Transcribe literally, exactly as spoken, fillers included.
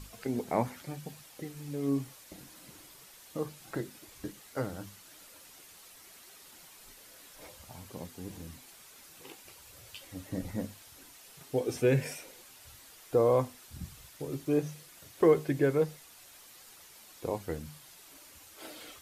Tunggu ausnya mungkin dulu. Oke. Ah. Aku aku ini. What's this? Dar. What's this? Put it together. Dolphin.